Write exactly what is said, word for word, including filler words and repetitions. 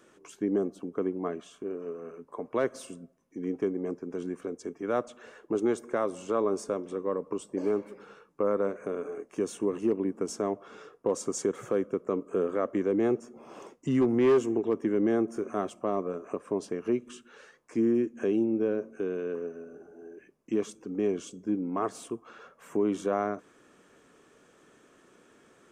procedimentos um bocadinho mais uh, complexos e de entendimento entre as diferentes entidades, mas neste caso já lançamos agora o procedimento para uh, que a sua reabilitação possa ser feita uh, rapidamente, e o mesmo relativamente à espada Afonso Henriques, que ainda uh, este mês de março foi já